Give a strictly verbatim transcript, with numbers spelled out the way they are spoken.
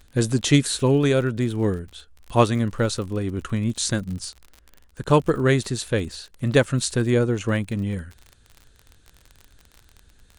As the chief slowly uttered these words, pausing impressively between each sentence, the culprit raised his face, in deference to the other's rank and years.